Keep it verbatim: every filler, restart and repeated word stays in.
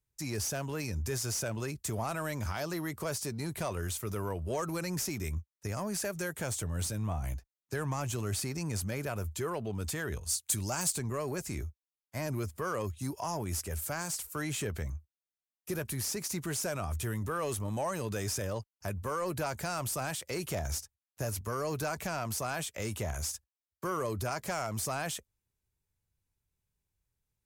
The assembly and disassembly to honoring highly requested new colors for their award-winning seating, they always have their customers in mind. Their modular seating is made out of durable materials to last and grow with you. And with Burrow, you always get fast, free shipping. Get up to sixty percent off during Burrow's Memorial Day sale at burrow.com slash ACAST. That's burrow.com slash ACAST. burrow.com slash